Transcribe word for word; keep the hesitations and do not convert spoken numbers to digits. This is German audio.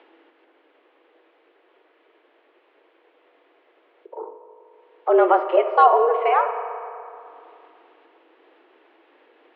Und um was geht's da ungefähr?